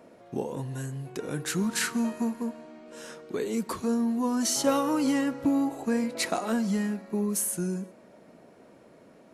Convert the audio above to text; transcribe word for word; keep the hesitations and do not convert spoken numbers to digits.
我们的住处围困我，笑也不会，茶也不思。